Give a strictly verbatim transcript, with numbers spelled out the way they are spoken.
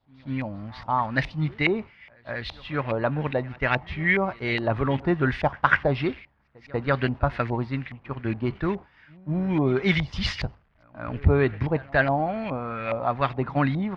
qui on sera en affinité euh, sur l'amour de la littérature et la volonté de le faire partager, c'est-à-dire de ne pas favoriser une culture de ghetto ou euh, élitiste. Euh, on peut être bourré de talent, euh, avoir des grands livres,